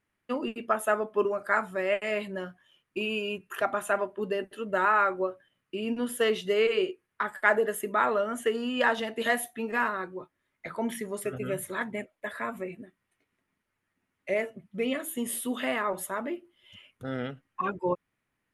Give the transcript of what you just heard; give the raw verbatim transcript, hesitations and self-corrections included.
e passava por uma caverna e passava por dentro d'água. E no seis D a cadeira se balança e a gente respinga a água. É como se você estivesse uhum. lá dentro da caverna. É bem assim, surreal, sabe? Uhum. Agora,